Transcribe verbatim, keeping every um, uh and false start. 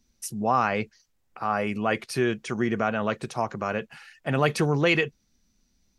why I like to to read about it. I like to talk about it, and I like to relate it